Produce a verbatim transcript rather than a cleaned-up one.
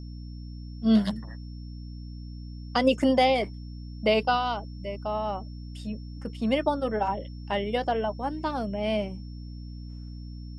음. 아니 근데 내가 내가 비 그 비밀번호를 알 알려달라고 한 다음에